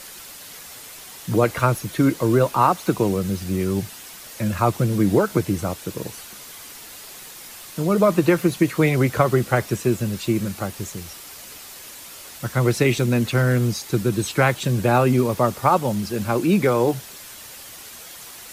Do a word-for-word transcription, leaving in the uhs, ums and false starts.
What constitute a real obstacle in this view, and how can we work with these obstacles? And what about the difference between recovery practices and achievement practices? Our conversation then turns to the distraction value of our problems and how ego